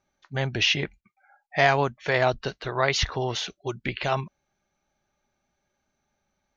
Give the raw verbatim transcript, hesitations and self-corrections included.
membership, Howard vowed that the racecourse would become